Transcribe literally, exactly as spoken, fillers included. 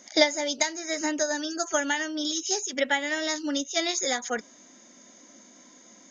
Los habitantes de Santo Domingo formaron milicias y prepararon las municiones de la fortaleza.